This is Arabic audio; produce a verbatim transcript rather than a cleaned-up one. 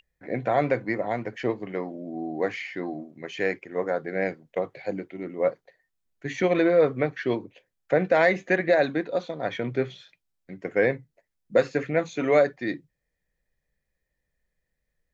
أنت عندك بيبقى عندك شغل ووش ومشاكل وجع دماغ وبتقعد تحل طول الوقت. في الشغل بيبقى دماغ شغل، فأنت عايز ترجع البيت أصلا عشان تفصل. أنت فاهم؟ بس في نفس الوقت